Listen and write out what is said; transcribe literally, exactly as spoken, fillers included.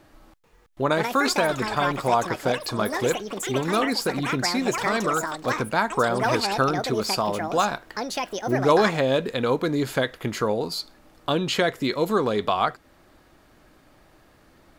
When I first add the time clock effect to my clip, you'll notice that you can see the timer, but the background has turned to a solid black. We'll go ahead and open the effect controls, uncheck the overlay box,